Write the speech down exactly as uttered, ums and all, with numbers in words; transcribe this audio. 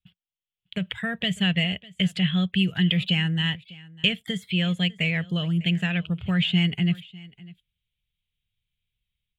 the purpose of it is to help you understand that if this feels like they are blowing things out of proportion, and if